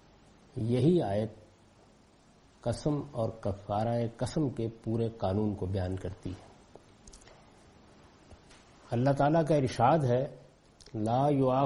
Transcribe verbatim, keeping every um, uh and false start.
यही आयत कसम और कफारा कसम के पूरे कानून को बयान करती है। अल्लाह ताला का इरशाद है, ला